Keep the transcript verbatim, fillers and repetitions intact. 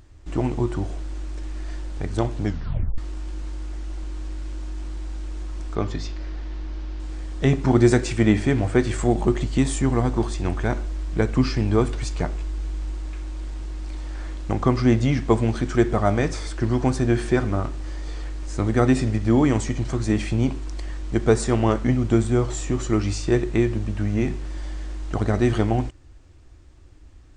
tourne autour. Exemple, mais comme ceci. Et pour désactiver l'effet, en fait, il faut recliquer sur le raccourci. Donc là, la touche Windows plus K. Donc comme je vous l'ai dit, je ne vais pas vous montrer tous les paramètres. Ce que je vous conseille de faire, ben, c'est de regarder cette vidéo et ensuite, une fois que vous avez fini, de passer au moins une ou deux heures sur ce logiciel et de bidouiller, de regarder vraiment